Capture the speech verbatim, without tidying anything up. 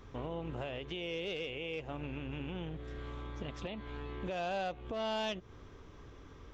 Om Bhajeham. So next line. Gappa